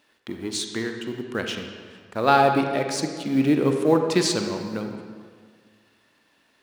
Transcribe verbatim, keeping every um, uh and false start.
to his spiritual depression, Calliope executed a fortissimo note.